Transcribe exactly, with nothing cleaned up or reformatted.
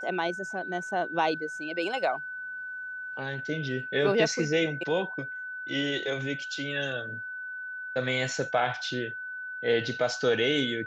é mais nessa, nessa vibe, assim, é bem legal. Ah, entendi. Eu, eu pesquisei fui... um pouco e eu vi que tinha também essa parte é, de pastoreio,